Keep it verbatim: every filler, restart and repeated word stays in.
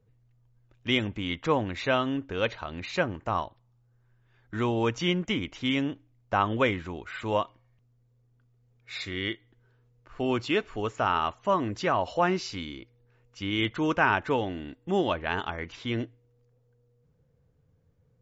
令彼众生得成圣道。汝今谛听，当为汝说。十普觉菩萨奉教欢喜，及诸大众默然而听。